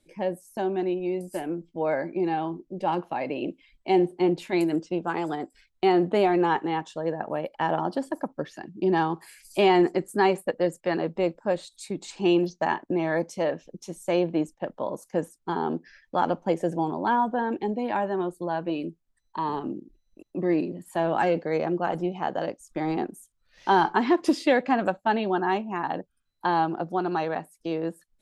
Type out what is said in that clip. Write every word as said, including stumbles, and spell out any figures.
because so many use them for, you know, dogfighting and, and train them to be violent. And they are not naturally that way at all, just like a person, you know. And it's nice that there's been a big push to change that narrative to save these pit bulls, because um, a lot of places won't allow them, and they are the most loving um, breed. So I agree. I'm glad you had that experience. Uh, I have to share kind of a funny one I had um, of one of my rescues.